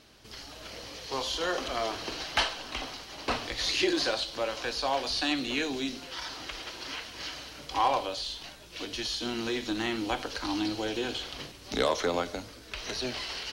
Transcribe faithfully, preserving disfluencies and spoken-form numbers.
Well, sir, uh, excuse us, but if it's all the same to you, we, all of us, would just soon leave the name Leper Colony the way it is. You all feel like that? Yes, sir.